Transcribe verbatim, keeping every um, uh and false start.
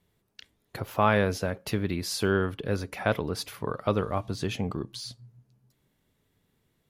Kafaya's activities served as a catalyst for other opposition groups.